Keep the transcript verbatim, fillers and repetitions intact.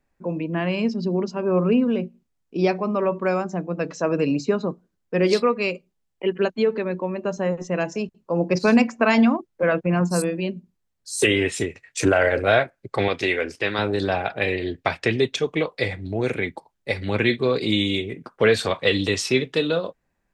combinar eso, seguro sabe horrible. Y ya cuando lo prueban se dan cuenta que sabe delicioso. Pero yo creo que el platillo que me comentas ha de ser así, como que suena extraño, pero al final sabe bien. Sí, sí, sí, la verdad, como te digo, el tema de la, el pastel de choclo es muy rico, es muy rico y por eso el decírtelo